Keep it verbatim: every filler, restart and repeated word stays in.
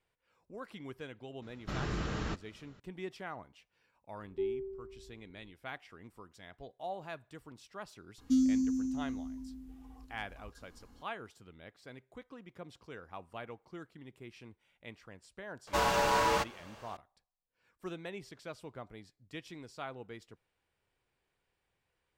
Working within a global manufacturing organization can be a challenge. R and D, purchasing, and manufacturing, for example, all have different stressors and different timelines. Add outside suppliers to the mix, and it quickly becomes clear how vital clear communication and transparency are to the end product. For the many successful companies, ditching the silo-based approach